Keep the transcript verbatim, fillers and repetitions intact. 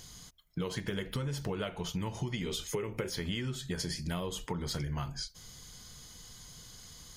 Los intelectuales polacos no judíos fueron perseguidos y asesinados por los alemanes.